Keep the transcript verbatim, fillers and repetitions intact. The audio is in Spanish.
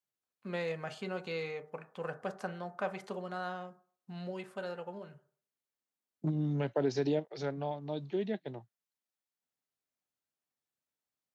Me imagino que por tu respuesta nunca has visto como nada muy fuera de lo común. Mm, me parecería, o sea, no, no, yo diría que no.